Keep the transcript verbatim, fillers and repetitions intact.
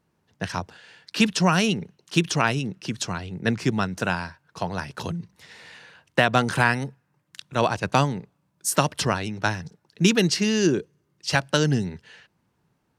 นะครับ keep trying keep trying keep trying นั่นคือมันตราของหลายคนแต่บางครั้งเราอาจจะต้อง stop trying บ้างนี่เป็นชื่อ chapter หนึ่ง